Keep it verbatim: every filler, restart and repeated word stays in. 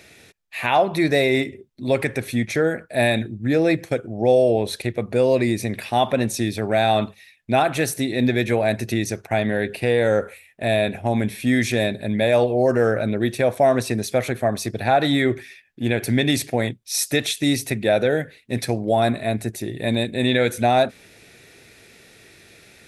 How do they look at the future and really put roles, capabilities, and competencies around not just the individual entities of primary care and home infusion and mail order and the retail pharmacy and the specialty pharmacy, but how do you, you know, to Mindy's point, stitch these together into one entity? And, it, and you know, it's not